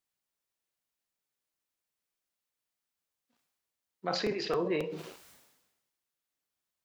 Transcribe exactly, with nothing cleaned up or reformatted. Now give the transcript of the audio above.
Bác sĩ bị xấu gì?